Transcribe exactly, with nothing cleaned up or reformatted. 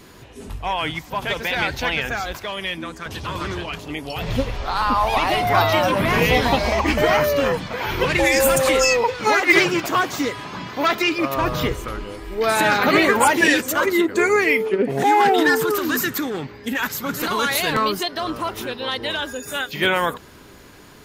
Oh, you fucked check up Batman's plans. Check this out. It's going in. Don't touch it. Don't oh, touch let me it. watch. Let me watch. Oh my god. Why didn't you touch it? Why didn't you touch it? Why didn't you touch it? So good. Wow. Sam, come here. Why didn't you touch it? What are you doing? You, you're not supposed to listen to him. You're not supposed to no, listen. No, I am. He said don't touch it, and I did as I said. Did you get it on